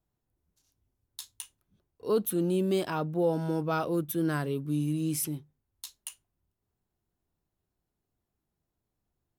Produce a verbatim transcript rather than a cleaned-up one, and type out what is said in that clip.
Otu n'ime abụọ mụbaa otu narị bụ iri ise.